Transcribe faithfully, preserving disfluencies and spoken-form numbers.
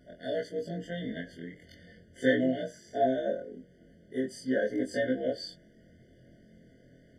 Alex, what's on training next week? Saint West? Uh, it's, yeah, I think it's Saint West.